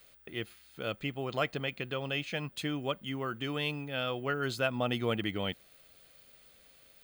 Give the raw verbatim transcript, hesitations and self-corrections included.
If uh, people would like to make a donation to what you are doing, uh, where is that money going to be going?